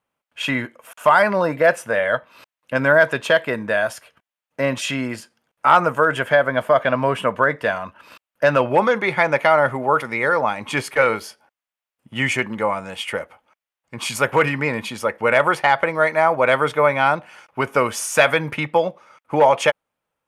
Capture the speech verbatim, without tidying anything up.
She finally gets there, and they're at the check-in desk, and she's on the verge of having a fucking emotional breakdown. And the woman behind the counter who worked at the airline just goes, "You shouldn't go on this trip." And she's like, "What do you mean?" And she's like, "Whatever's happening right now, whatever's going on with those seven people who all check